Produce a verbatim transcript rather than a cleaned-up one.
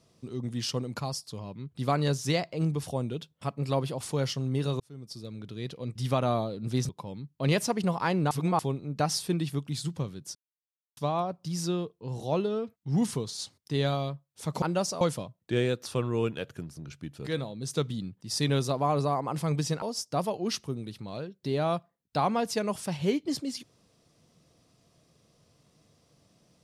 irgendwie schon im Cast zu haben. Die waren ja sehr eng befreundet, hatten, glaube ich, auch vorher schon mehrere Filme zusammen gedreht und die war da ein Wesen bekommen. Und jetzt habe ich noch einen Namen gefunden, das finde ich wirklich super witzig. Das war diese Rolle Rufus, der Verkäufer. Der jetzt von Rowan Atkinson gespielt wird. Genau, Mister Bean. Die Szene sah, war, sah am Anfang ein bisschen aus. Da war ursprünglich mal der damals ja noch verhältnismäßig